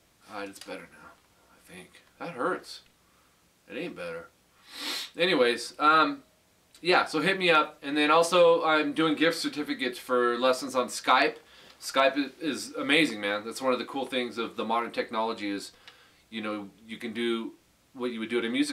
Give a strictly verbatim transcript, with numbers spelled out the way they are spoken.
Alright, it's better now, I think. That hurts. It ain't better. Anyways, um, yeah, so hit me up. And then also I'm doing gift certificates for lessons on Skype. Skype is, is amazing, man. That's one of the cool things of the modern technology is, you know, you can do what you would do at a music